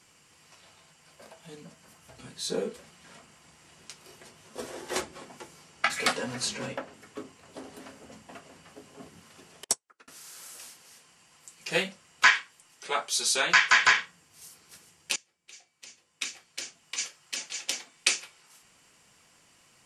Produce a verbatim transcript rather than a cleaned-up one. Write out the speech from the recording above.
in like so. Just to demonstrate. Okay, claps the same.